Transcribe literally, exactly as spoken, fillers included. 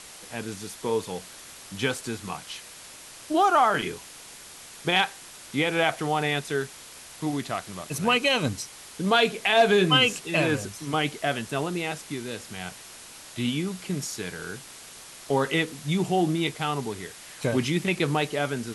at his disposal just as much. What are you? Matt, you get it after one answer. Who are we talking about? It's tonight? Mike Evans. Mike Evans. Mike it Evans. is Mike Evans. Now, let me ask you this, Matt. Do you consider, or if you hold me accountable here, okay. would you think of Mike Evans as